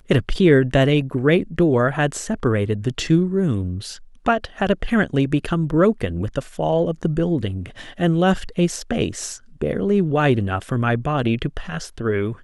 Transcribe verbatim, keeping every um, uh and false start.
It appeared that a great door had separated the two rooms, but had apparently become broken with the fall of the building and left a space barely wide enough for my body to pass through